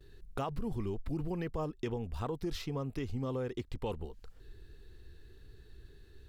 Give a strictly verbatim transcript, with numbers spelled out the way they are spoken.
কাব্রু হল পূর্ব নেপাল এবং ভারতের সীমান্তে হিমালয়ের একটি পর্বত।